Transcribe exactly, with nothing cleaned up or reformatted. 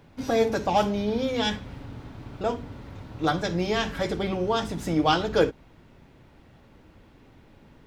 เป็นแต่ตอนนี้ไงแล้วหลังจากนี้ใครจะไปรู้ว่าสิบสี่วันแล้วเกิด